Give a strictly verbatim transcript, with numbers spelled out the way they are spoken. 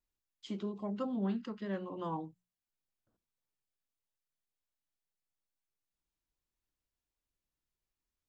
Título conta muito, querendo ou não.